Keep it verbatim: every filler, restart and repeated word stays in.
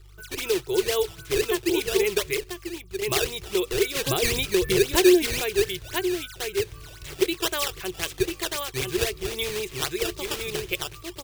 栗のゴーヤを贅沢にブレンド、贅沢にブレンド、毎日の栄養毎日のぴったりの一杯でぴったりの一杯です。作り方は簡単、作り方は水や牛乳に水や牛乳に